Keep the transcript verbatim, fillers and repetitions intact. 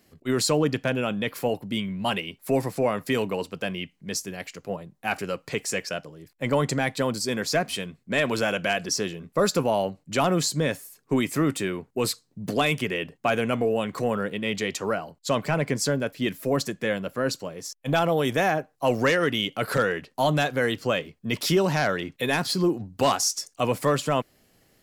We were solely dependent on Nick Folk being money, four for four on field goals, but then he missed an extra point after the pick six, I believe. And going to Mac Jones' interception, man, was that a bad decision. First of all, Jonnu Smith, who he threw to, was blanketed by their number one corner in A J Terrell. So I'm kind of concerned that he had forced it there in the first place. And not only that, a rarity occurred on that very play. N'Keal Harry, an absolute bust of a first round